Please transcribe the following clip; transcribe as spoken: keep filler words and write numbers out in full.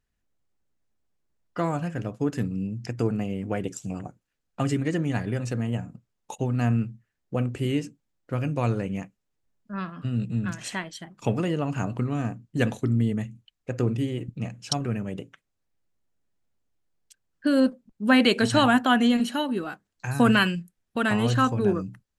ก็ถ้าเกิดเราพูดถึงการ์ตูนในวัยเด็กของเราอะเอาจริงมันก็จะมีหลายเรื่องใช่ไหมอย่างโคนันวันพีซดราก้อนบอลอะไรเงี้ยอ่าอืมอืมอ่าใช่ใช่ผมก็เลยจะลองถามคุณว่าอย่างคุณมีไหมการ์ตูนที่เนี่ยชอบดูในวัยเด็กคือวัยเด็กก็อ่าฮะชอบนะตอนนี้ยังชอบอยู่อะอ่โคนันาโคนัอ๋อนนี่ชอบดูแบบเป็นโคนัน